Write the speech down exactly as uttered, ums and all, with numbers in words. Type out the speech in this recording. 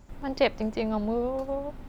มันเจ็บจริงๆอ่ะมือ